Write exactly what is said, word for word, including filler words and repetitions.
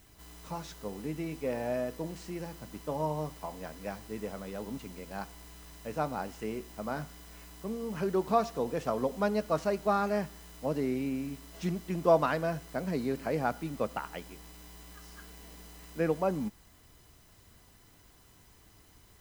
Costco 呢啲嘅公司咧特別多唐人嘅，你哋係咪有咁情形啊？喺三藩市係咪？咁去到 Costco 嘅時候，六蚊一個西瓜咧，我哋轉斷過買咩？梗係要睇下邊個大嘅。你六蚊唔